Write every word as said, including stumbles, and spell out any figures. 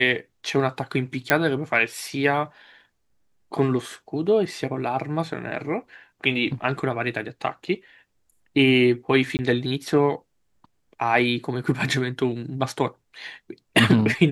E c'è un attacco in picchiata che puoi fare sia con lo scudo e sia con l'arma, se non erro. Quindi anche una varietà di attacchi. E poi fin dall'inizio hai come equipaggiamento un bastone. Mhm.